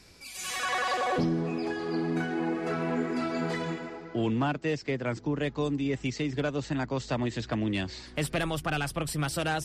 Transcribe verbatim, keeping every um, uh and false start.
Un martes que transcurre con dieciséis grados en la costa, Moisés Camuñas. Esperamos para las próximas horas